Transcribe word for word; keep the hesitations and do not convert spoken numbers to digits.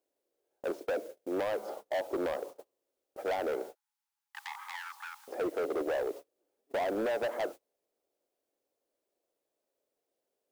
and spent night after night planning to take over the world. But I never had